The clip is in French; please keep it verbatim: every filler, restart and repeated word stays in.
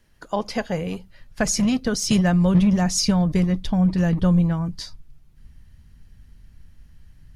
altérée facilite aussi la modulation vers le ton de la dominante.